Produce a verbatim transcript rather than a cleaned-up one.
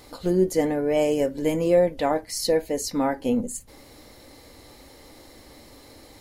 includes an array of linear dark surface markings.